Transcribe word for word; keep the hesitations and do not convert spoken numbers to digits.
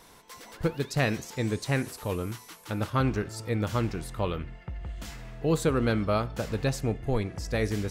Put the tenths in the tenths column and the hundredths in the hundredths column. Also remember that the decimal point stays in the